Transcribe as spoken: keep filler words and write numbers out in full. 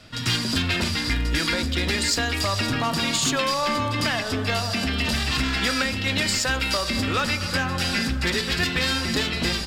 You're making yourself a poppy show, Melda. You're making yourself a bloody clown.